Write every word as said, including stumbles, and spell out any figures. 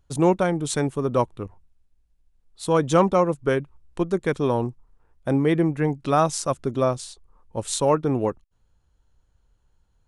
There's no time to send for the doctor. So I jumped out of bed, put the kettle on, and made him drink glass after glass of salt and water.